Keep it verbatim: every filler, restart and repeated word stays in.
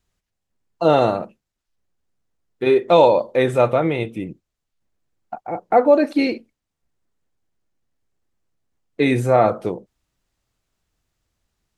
Ah, e- ó, exatamente. A- Agora que. Exato.